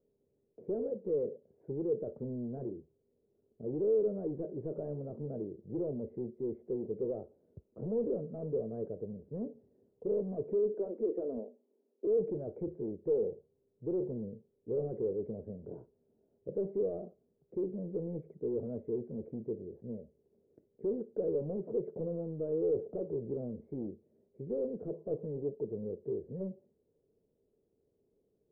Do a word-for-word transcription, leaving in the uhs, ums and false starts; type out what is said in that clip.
極めて優れた国になり、いろいろないさ、いさかいもなくなり、議論も集中しということが可能ではなんではないかと思うんですね。これはまあ教育関係者の大きな決意と努力によらなければいけませんが、私は経験と認識という話をいつも聞いててですね、教育界はもう少しこの問題を深く議論し、非常に活発に動くことによってですね、